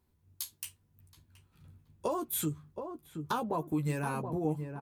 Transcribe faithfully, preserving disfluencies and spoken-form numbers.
otu agbakwunyere abụọ